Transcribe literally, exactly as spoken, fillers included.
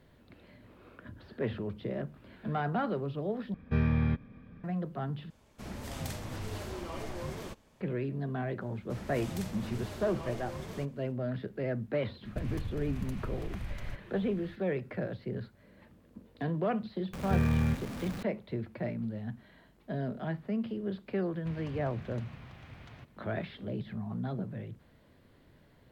Special chair. And my mother was always having a bunch of... Even the marigolds were faded, and she was so fed up to think they weren't at their best when Mister Eden called. But he was very courteous. And once his private detective came there, uh, I think he was killed in the Yalta crash later on, another very...